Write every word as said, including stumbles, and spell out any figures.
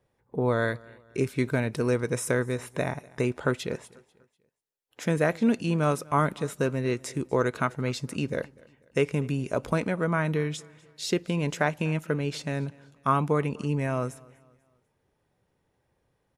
or if you're going to deliver the service that they purchased. Transactional emails aren't just limited to order confirmations either. They can be appointment reminders, shipping and tracking information, onboarding emails,